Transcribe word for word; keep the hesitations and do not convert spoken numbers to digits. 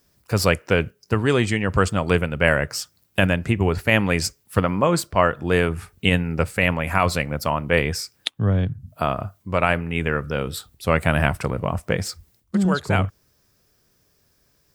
because like the the really junior personnel live in the barracks, and then people with families, for the most part, live in the family housing that's on base. Right. Uh, but I'm neither of those, so I kind of have to live off base, which mm, works cool. out.